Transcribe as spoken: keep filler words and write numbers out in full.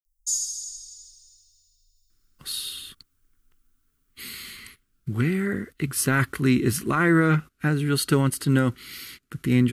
Where exactly is Lyra? Azriel still wants to know, but the angel